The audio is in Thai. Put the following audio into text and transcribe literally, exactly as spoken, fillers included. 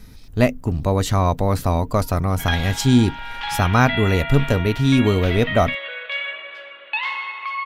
และกลุ่มปวชปวสกศนสายอาชีพสามารถดูรายละเอียดเพิ่มเติมได้ที่ ดับเบิลยู ดับเบิลยู ดับเบิลยู ดอท